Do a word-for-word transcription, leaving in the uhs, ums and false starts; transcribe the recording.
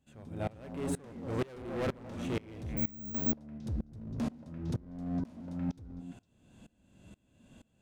la verdad que eso lo voy a averiguar cuando llegue.